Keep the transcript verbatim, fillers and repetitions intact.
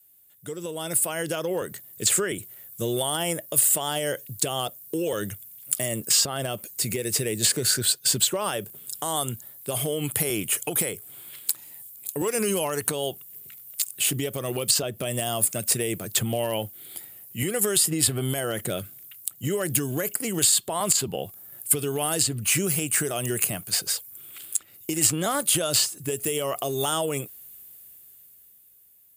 Go to the line of fire dot org. It's free. the line of fire dot org and sign up to get it today. Just subscribe on the home page. Okay. I wrote a new article. Should be up on our website by now, if not today, by tomorrow. Universities of America, you are directly responsible for the rise of Jew hatred on your campuses. It is not just that they are allowing